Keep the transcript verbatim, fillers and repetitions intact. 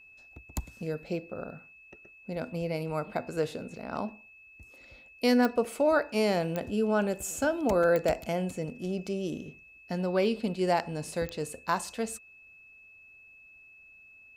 your paper. We don't need any more prepositions now. In that before in, you wanted some word that ends in ed. And the way you can do that in the search is asterisk